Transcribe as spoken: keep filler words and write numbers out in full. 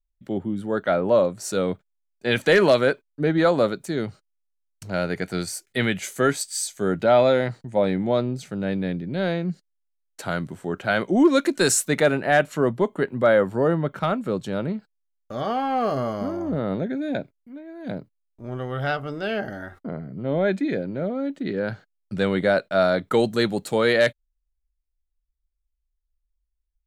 people whose work I love. So, and if they love it, maybe I'll love it too. Uh, they got those Image Firsts for a dollar, Volume Ones for nine ninety-nine. Time Before Time. Ooh, look at this! They got an ad for a book written by Rory McConville, Johnny. Oh, oh look at that! Look at that! Wonder what happened there. Uh, no idea. No idea. Then we got uh, Gold Label Toy Act.